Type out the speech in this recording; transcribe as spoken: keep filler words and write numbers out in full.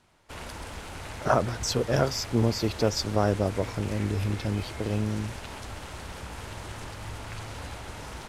Aber zuerst muss ich das Weiberwochenende hinter mich bringen.